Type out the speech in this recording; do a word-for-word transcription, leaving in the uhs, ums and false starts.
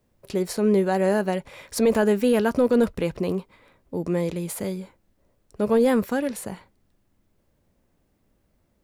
Ett liv som nu är över, som inte hade velat någon upprepning, omöjlig i sig. Någon jämförelse.